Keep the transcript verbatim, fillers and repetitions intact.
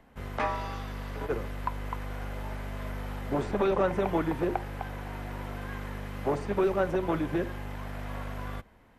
Mosi boyo kanse Olivier. Mosi boyo kanse Olivier.